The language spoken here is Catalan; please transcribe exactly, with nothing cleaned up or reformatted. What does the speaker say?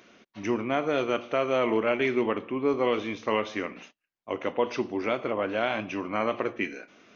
Jornada adaptada a l'horari d'obertura de les instal·lacions, el que pot suposar treballar en jornada partida.